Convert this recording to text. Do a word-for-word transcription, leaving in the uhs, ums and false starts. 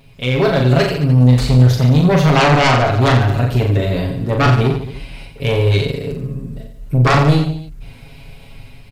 Eh, bueno, el requiem, si nos ceñimos a la obra verdiana, el requiem de, de Bardi, eh, Bardi